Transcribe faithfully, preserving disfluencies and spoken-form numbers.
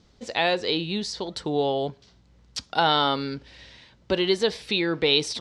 as a useful tool, um, but it is a fear-based